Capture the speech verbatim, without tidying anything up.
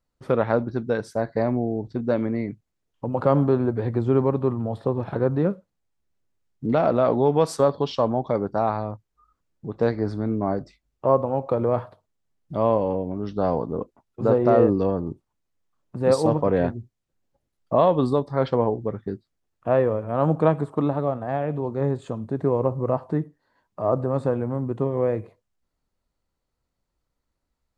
في الرحلات بتبدأ الساعة كام وبتبدأ منين؟ هما كمان اللي بيحجزوا لي برضو المواصلات والحاجات دي؟ لا لا، جوه بص بقى، تخش على الموقع بتاعها وتحجز منه عادي. اه، ده موقع لوحده. اه اه، ملوش دعوة ده بقى. ده بتاع زي اللي هو زي اوبر السفر يعني. كده. اه بالظبط، حاجة شبه اوبر كده. ايوه أيوة. انا ممكن احجز كل حاجه وانا قاعد واجهز شنطتي واروح براحتي، اقضي مثلا اليومين بتوعي واجي.